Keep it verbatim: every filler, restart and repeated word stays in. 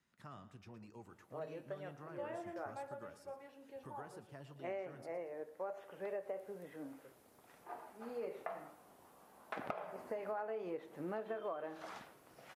Com to join the over twenty-eight million drivers who trust Progressive. Progressive Casualty Insurance. É, é, pode escrever até tudo junto. E este? Este é igual a este, mas agora